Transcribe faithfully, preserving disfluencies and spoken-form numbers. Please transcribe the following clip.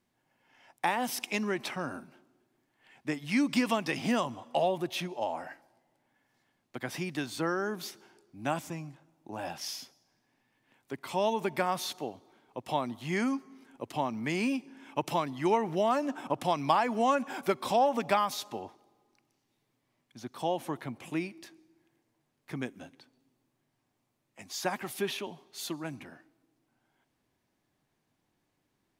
Ask in return that you give unto him all that you are, because he deserves nothing less. The call of the gospel upon you, upon me, upon your one, upon my one, the call of the gospel is a call for complete commitment and sacrificial surrender.